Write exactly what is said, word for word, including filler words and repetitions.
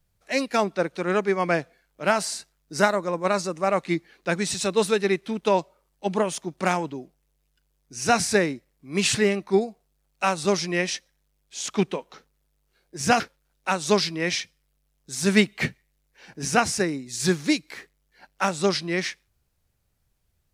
encounter, ktorý robíme raz za rok alebo raz za dva roky, tak by ste sa dozvedeli túto obrovskú pravdu. Zasej myšlienku a zožneš skutok. Za a zožneš zvyk. Zasej zvyk a zožneš